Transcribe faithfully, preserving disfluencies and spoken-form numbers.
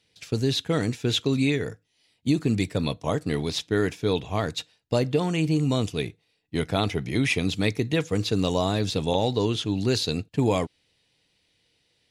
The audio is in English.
for this current fiscal year. You can become a partner with Spirit-Filled Hearts by donating monthly. Your contributions make a difference in the lives of all those who listen to our